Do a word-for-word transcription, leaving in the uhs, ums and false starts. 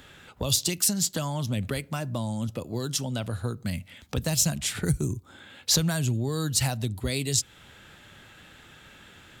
Well, sticks and stones may break my bones, but words will never hurt me. But that's not true. Sometimes words have the greatest